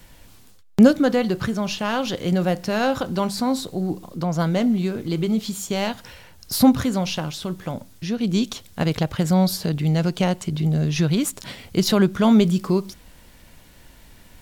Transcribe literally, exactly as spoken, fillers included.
Notre modèle de prise en charge est novateur dans le sens où, dans un même lieu, les bénéficiaires sont pris en charge sur le plan juridique, avec la présence d'une avocate et d'une juriste, et sur le plan médico.